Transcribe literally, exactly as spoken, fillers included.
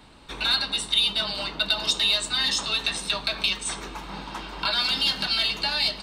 Надо быстрее домой, потому что я знаю, что это все капец. Она моментом налетает.